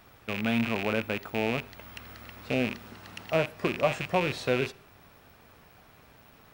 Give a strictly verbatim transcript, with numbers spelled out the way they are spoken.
or mink or whatever they call it. So I put I should probably service